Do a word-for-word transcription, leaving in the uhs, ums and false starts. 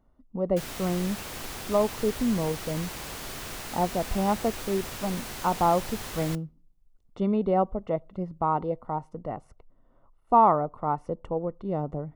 with a strange, slow creeping motion. As the panther creeps from about to spring, Jimmie Dale projected his body across the desk, far across it toward the other.